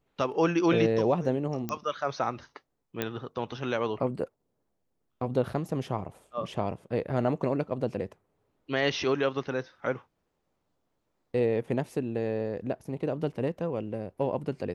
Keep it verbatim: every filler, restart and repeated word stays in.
طب قول لي قول لي آه، التوب واحدة منهم. افضل خمسه عندك من ال تمنتاشر لعبه دول. افضل افضل خمسة مش هعرف اه، مش هعرف آه، انا ممكن اقول لك افضل ثلاثة. ماشي، قول لي افضل ثلاثه، حلو. في نفس ال لا ثانية كده، افضل ثلاثة ولا اه افضل